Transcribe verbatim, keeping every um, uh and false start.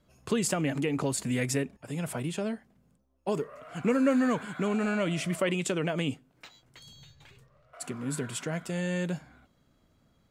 Please tell me I'm getting close to the exit. Are they gonna fight each other? Oh, they're... No, no, no, no, no. No, no, no, no. You should be fighting each other, not me. That's good news. They're distracted.